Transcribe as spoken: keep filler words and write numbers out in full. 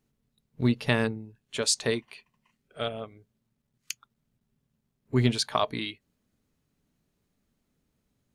we can just take, um, we can just copy